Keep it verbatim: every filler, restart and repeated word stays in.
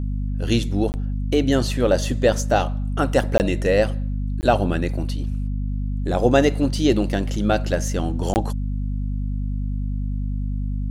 Richebourg et bien sûr la superstar interplanétaire, la Romanée Conti. La Romanée Conti est donc un climat classé en grand cru